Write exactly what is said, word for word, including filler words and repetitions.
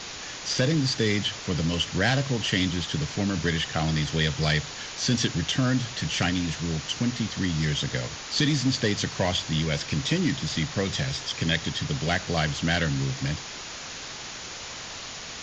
setting the stage for the most radical changes to the former British colony's way of life since it returned to Chinese rule twenty-three years ago. Cities and states across the U S continued to see protests connected to the Black Lives Matter movement,